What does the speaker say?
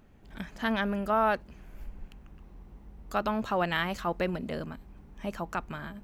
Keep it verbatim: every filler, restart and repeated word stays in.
ถ้างั้นมันก็ก็ต้องภาวนาให้เขาเป็นเหมือนเดิมอ่ะให้เขากลับมา